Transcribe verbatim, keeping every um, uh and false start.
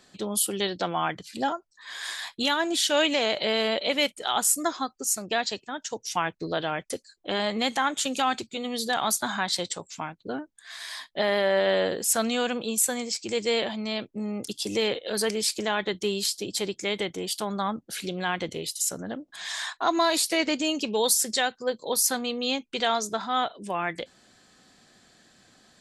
unsurları da vardı filan. Yani şöyle, e, evet aslında haklısın, gerçekten çok farklılar artık. E, neden? Çünkü artık günümüzde aslında her şey çok farklı. E, sanıyorum insan ilişkileri hani m, ikili özel ilişkiler de değişti, içerikleri de değişti, ondan filmler de değişti sanırım. Ama işte dediğin gibi o sıcaklık, o samimiyet biraz daha vardı.